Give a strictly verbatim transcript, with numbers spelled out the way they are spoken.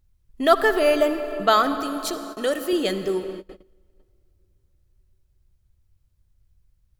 నొకవేళఁ బాఁతించు నుర్వియందు